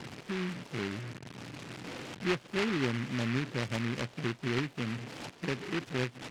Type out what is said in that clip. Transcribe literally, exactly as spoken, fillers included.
Tuesday. The Australian Manuka Honey Association said it was